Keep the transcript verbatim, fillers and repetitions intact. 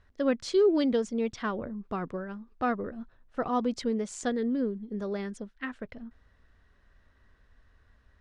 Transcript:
There were two windows in your tower, Barbara, Barbara, for all between the sun and moon in the lands of Africa.